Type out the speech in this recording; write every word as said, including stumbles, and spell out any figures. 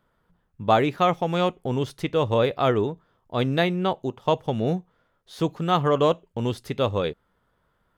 বাৰিষাৰ সময়ত অনুষ্ঠিত হয় আৰু অন্যান্য উৎসৱসমূহ সুখ্না হ্ৰদত অনুষ্ঠিত হয়।